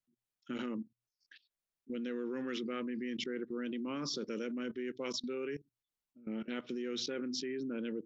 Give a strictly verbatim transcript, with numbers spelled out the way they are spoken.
Um, when there were rumors about me being traded for Randy Moss, I thought that might be a possibility. Uh, after the oh seven season, I never